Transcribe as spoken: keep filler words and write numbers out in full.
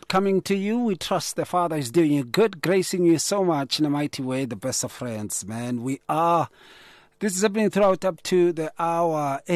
coming to you. We trust the Father is doing you good, gracing you so much in a mighty way. The best of friends, man. We are. This is happening throughout up to the hour.